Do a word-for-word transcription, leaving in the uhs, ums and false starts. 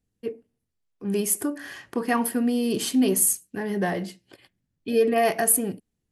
visto, porque é um filme chinês, na verdade. E ele é, assim,